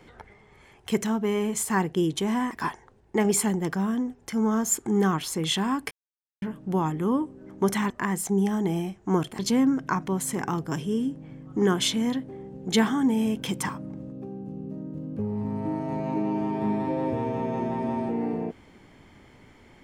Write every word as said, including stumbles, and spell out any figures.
کتاب سرگیجه نویسندگان توماس نارسژاک بوالو، مترجم از میان مترجم عباس آگاهی، ناشر جهان کتاب.